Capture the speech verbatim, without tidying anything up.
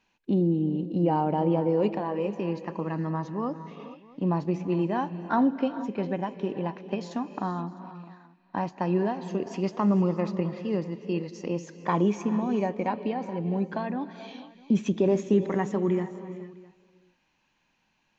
y, y ahora a día de hoy cada vez está cobrando más voz y más visibilidad, aunque sí que es verdad que el acceso a, a esta ayuda sigue estando muy restringido, es decir, es, es carísimo ir a terapia, sale muy caro y si quieres ir por la seguridad